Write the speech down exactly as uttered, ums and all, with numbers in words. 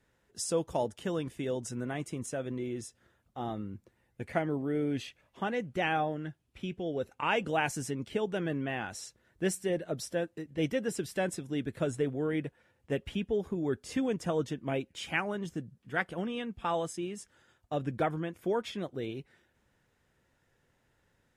so-called killing fields in the nineteen seventies. Um, the Khmer Rouge hunted down people with eyeglasses and killed them en masse. This did obst- they did this ostensibly because they worried that people who were too intelligent might challenge the draconian policies of the government. Fortunately,